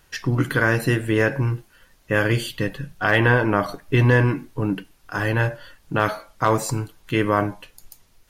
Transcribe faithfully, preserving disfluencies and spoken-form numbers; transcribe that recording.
Stuhlkreise werden errichtet, einer nach innen und einer nach außen gewandt.